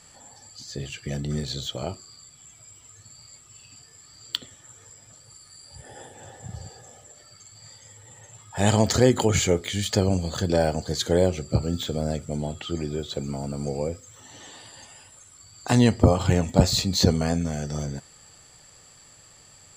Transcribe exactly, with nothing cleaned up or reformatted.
Je viens dîner ce soir. À la rentrée, gros choc. Juste avant de rentrer de la rentrée scolaire, je pars une semaine avec maman, tous les deux seulement en amoureux, à Nieuport, et on passe une semaine dans la...